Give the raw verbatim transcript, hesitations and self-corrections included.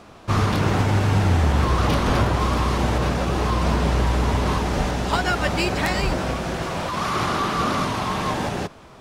Hot up a detailing!